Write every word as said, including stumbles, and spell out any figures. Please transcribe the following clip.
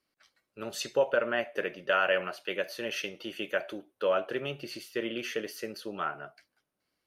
Non si può permettere di dare una spiegazione scientifica a tutto, altrimenti si sterilisce l'essenza umana.